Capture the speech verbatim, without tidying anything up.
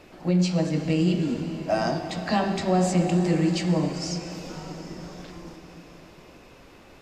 when she was a baby, uh? to come to us and do the rituals.